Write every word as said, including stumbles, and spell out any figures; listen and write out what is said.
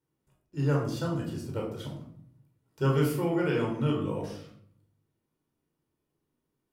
igenkänner Christer Pettersson. Det jag vill fråga dig om nu, Lars,